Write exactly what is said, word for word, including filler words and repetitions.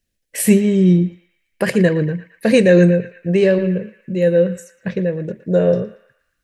Sí, página uno, página uno, día uno, día dos, página uno. No.